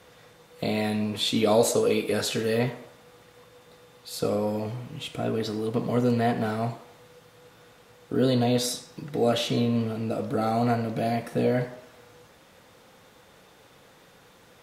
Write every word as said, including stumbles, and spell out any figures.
and she also ate yesterday, so she probably weighs a little bit more than that now. Really nice blushing on the brown on the back there.